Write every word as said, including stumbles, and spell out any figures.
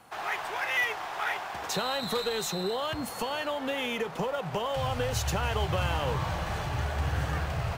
Time for this one final knee to put a bow on this title bout.